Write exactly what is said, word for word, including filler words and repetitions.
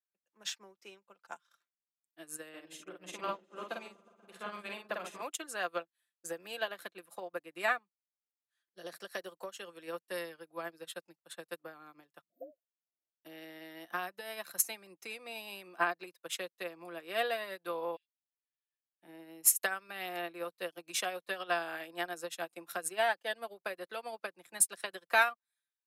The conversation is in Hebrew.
משמעותיים כל כך. אז אנשים לא, לא תמיד בכלל מבינים את המשמעות של זה, אבל זה מי ללכת לבחור בגד ים, ללכת לחדר כושר ולהיות רגועה עם זה שאת מתפשטת במלטה. עד יחסים אינטימיים, עד להתפשט מול הילד, או סתם להיות רגישה יותר לעניין הזה שאת עם חזייה, כן מרופדת, לא מרופדת, נכנסת לחדר קר,